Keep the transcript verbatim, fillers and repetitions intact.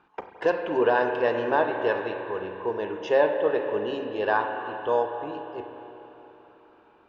Cattura anche animali terricoli come lucertole, conigli, ratti, topi e